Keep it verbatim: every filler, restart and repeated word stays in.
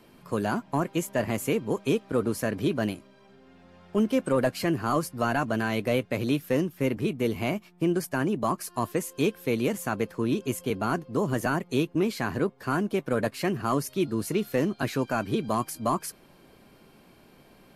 खोला और इस तरह से वो एक प्रोड्यूसर भी बने। उनके प्रोडक्शन हाउस द्वारा बनाए गए पहली फिल्म फिर भी दिल है हिंदुस्तानी बॉक्स ऑफिस एक फेलियर साबित हुई। इसके बाद दो हज़ार एक में शाहरुख खान के प्रोडक्शन हाउस की दूसरी फिल्म अशोका भी बॉक्स बॉक्स